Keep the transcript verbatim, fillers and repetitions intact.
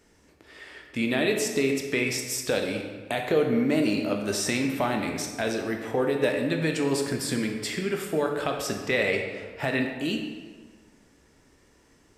The United States-based study echoed many of the same findings, as it reported that individuals consuming two to four cups a day had an eight